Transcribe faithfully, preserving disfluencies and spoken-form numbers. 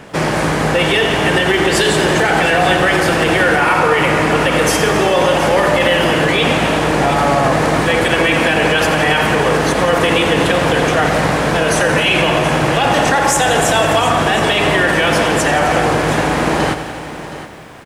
They get and they reposition the truck, and it only brings them to here to operating, but they can still go a little more, get into the green. Uh, they can make that adjustment afterwards, or if they need to tilt their truck at a certain angle, let the truck set itself up and then make your adjustments afterwards.